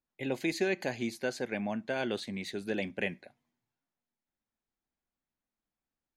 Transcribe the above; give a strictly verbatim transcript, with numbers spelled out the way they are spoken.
El oficio de cajista se remonta a los inicios de la imprenta.